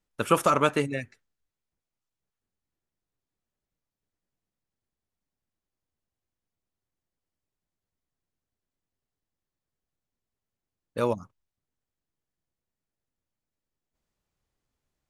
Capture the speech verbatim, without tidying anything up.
طب شفت عربيات ايه هناك؟ اوعى.